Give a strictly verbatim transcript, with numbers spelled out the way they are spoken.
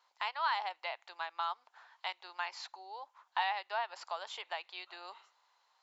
I know I have debt to my mum and to my school I don't have a scholarship like you do